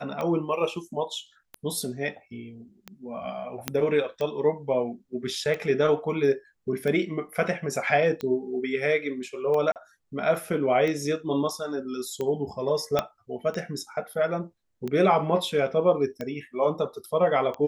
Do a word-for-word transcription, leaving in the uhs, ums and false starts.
انا اول مره اشوف ماتش نص نهائي و- وفي دوري ابطال اوروبا و- وبالشكل ده، وكل والفريق م- فاتح مساحات و- وبيهاجم، مش اللي هو لا مقفل وعايز يضمن مثلا الصعود وخلاص، لا هو فاتح مساحات فعلا وبيلعب ماتش يعتبر للتاريخ. لو انت بتتفرج على كوره